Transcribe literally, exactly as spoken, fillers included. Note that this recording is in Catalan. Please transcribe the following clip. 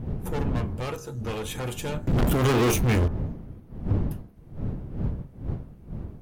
Formen part de la xarxa Natura dos mil.